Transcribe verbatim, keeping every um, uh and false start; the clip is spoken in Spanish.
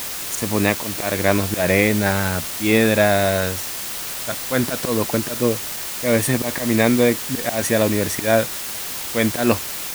Se pone a contar granos de arena, piedras, o sea, cuenta todo, cuenta todo. Y a veces va caminando de- de- hacia la universidad, cuenta los